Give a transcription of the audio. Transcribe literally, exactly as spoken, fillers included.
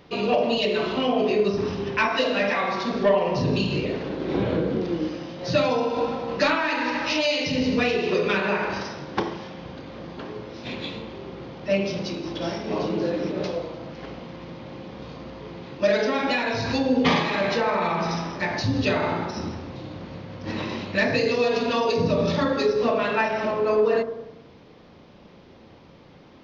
He walked me in the home. It was, I felt like I was too grown to be there. So God had his way with my life. Thank you, Jesus. When I dropped out of school, I got a job. I got two jobs. And I said, Lord, you know, it's a purpose for my life. I don't know what it is.